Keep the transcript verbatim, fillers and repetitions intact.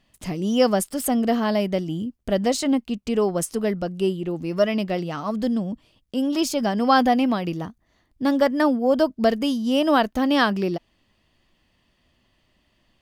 ಸ್ಥಳೀಯ ವಸ್ತುಸಂಗ್ರಹಾಲಯದಲ್ಲಿ ಪ್ರದರ್ಶನಕ್ಕಿಟ್ಟಿರೋ ವಸ್ತುಗಳ್ ಬಗ್ಗೆ ಇರೋ ವಿವರಣೆಗಳ್ ಯಾವ್ದನ್ನೂ ಇಂಗ್ಲಿಷಿಗ್ ಅನುವಾದನೇ ಮಾಡಿಲ್ಲ, ನಂಗದ್ನ ಓದೋಕ್ ಬರ್ದೇ ಏನೂ ಅರ್ಥನೇ ಆಗ್ಲಿಲ್ಲ.